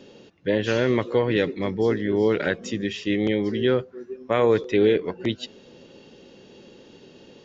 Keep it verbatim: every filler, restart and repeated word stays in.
Benjamin Makor wa Mabor Youaul ati “Dushimye uburyo abahohotewe bakurikiranwa.